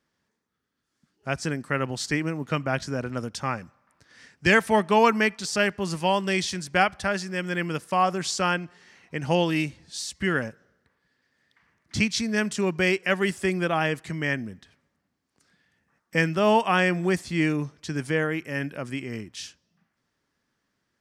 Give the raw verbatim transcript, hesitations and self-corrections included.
That's an incredible statement. We'll come back to that another time. Therefore, go and make disciples of all nations, baptizing them in the name of the Father, Son, and Holy Spirit, teaching them to obey everything that I have commanded. And though I am with you to the very end of the age.